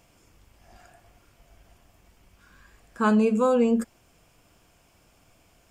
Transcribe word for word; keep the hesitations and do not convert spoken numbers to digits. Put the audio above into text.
Քանի որ ինքը